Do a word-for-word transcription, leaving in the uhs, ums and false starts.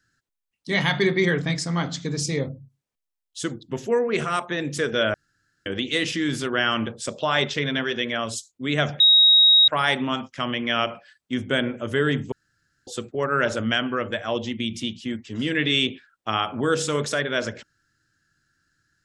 Yeah, happy to be here. Thanks so much. Good to see you. So before we hop into the, you know, the issues around supply chain and everything else, we have Pride Month coming up. You've been a very vocal supporter as a member of the L G B T Q community. Uh, we're so excited as a